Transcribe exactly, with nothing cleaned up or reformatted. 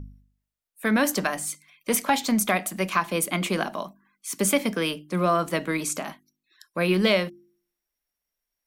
For most of us, this question starts at the cafe's entry level, specifically the role of the barista, where you live,